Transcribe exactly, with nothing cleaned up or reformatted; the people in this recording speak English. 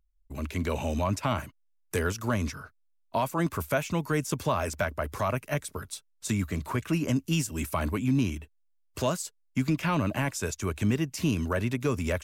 everyone can go home on time. There's Grainger, offering professional-grade supplies backed by product experts so you can quickly and easily find what you need. Plus, you can count on access to a committed team ready to go the extra